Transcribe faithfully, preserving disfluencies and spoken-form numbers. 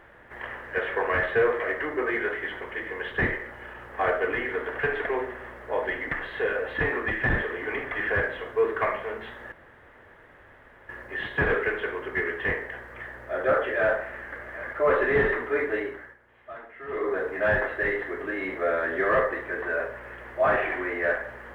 As for myself, I do believe that he's completely mistaken. I believe that the principle of the uh, single defense, or the unique defense of both continents, is still a principle to be retained. Uh, don't you, uh, of course, it is completely untrue that the United States would leave uh, Europe, because uh, why should we uh,